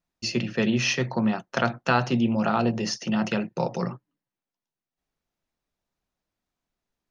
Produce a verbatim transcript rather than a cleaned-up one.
si riferisce come a trattati di morale destinati al popolo.